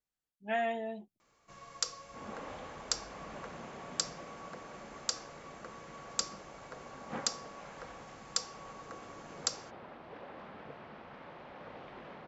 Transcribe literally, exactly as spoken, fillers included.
Ouais.